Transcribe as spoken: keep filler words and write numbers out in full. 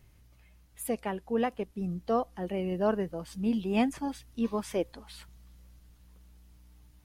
Se calcula que pintó alrededor de dos mil lienzos y bocetos.